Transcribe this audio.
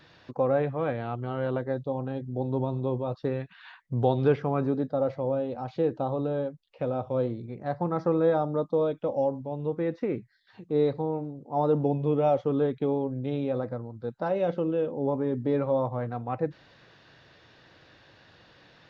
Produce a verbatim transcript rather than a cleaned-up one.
করাই হয়। আমার এলাকায় তো অনেক বন্ধু বান্ধব আছে, বন্ধের সময় যদি তারা সবাই আসে তাহলে খেলা হয়। এখন আসলে আমরা তো একটা অড বন্ধ পেয়েছি, এখন আমাদের বন্ধুরা আসলে কেউ নেই এলাকার মধ্যে, তাই আসলে ওভাবে বের হওয়া হয় না মাঠে।